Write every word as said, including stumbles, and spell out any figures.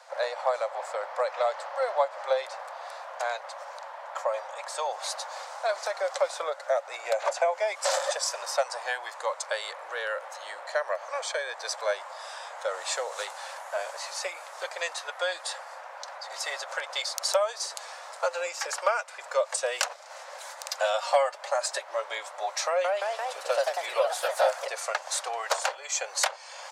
a high-level third brake light, rear wiper blade and chrome exhaust. Now we'll take a closer look at the uh, tailgate. Just in the centre here we've got a rear view camera, and I'll show you the display very shortly. Uh, as you see, looking into the boot, as you can see, it's a pretty decent size. Underneath this mat we've got a uh, hard plastic removable tray, which does give you lots of uh, different storage solutions.